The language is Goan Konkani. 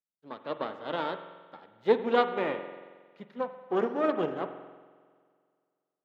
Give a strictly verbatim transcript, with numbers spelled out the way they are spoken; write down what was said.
म्हाका बाजारांत ताज्जे गुलाब मेळ्ळे. कितलो परमळ गुलाब!